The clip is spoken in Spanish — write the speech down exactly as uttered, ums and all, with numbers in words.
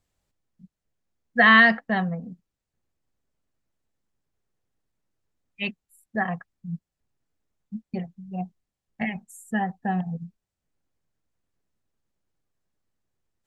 Exactamente, exacto. Exactamente.